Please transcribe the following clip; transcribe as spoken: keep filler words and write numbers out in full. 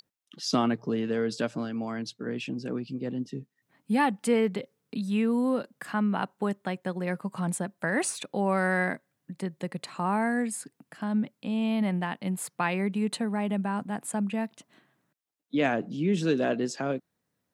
sonically, there was definitely more inspirations that we can get into. Yeah. Did you come up with like the lyrical concept first, or did the guitars come in and that inspired you to write about that subject? Yeah, usually that is how it